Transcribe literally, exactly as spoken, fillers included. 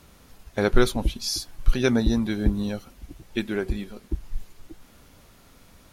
Elle appela son fils, pria Mayenne de venir et de la délivrer.